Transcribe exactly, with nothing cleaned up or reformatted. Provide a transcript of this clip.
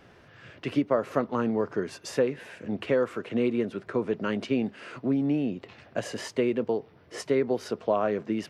To keep our frontline workers safe and care for Canadians with COVID nineteen, we need a sustainable, stable supply of these